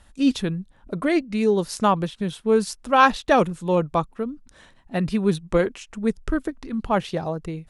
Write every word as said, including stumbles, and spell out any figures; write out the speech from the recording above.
eaten, a great deal of snobbishness was thrashed out of Lord Buckram, and he was birched with perfect impartiality.